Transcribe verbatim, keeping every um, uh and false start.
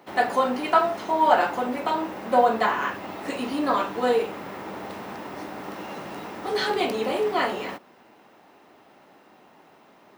แต่คนที่ต้องโทษอะคนที่ต้องโดนด่าคืออีพี่น็อตเว้ยมันทำอย่างนี้ได้ไงอะ